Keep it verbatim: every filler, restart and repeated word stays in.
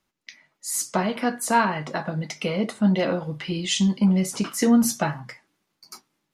Speicher zahlt aber mit Geld von der Europäischen Investitionsbank.